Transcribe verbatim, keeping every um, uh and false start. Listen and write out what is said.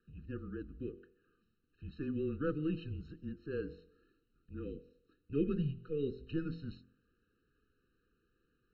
if you've never read the book. If you say, well, in Revelations it says, no. Nobody calls Genesis